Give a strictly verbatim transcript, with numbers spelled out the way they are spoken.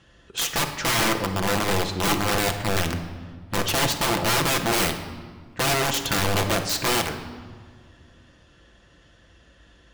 struck trail of the minerals late one afternoon, and chased them all that night. Drivers told they got scattered.